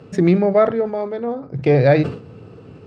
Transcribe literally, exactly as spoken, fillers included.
ese mismo barrio más o menos, que hay